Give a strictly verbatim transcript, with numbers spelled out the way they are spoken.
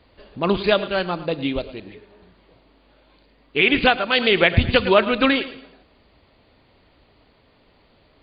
මිනිස්යාම තමයි මම දැන් ජීවත් වෙන්නේ. ඒ නිසා තමයි මේ වැටිච්ච ගුවන් විදුලි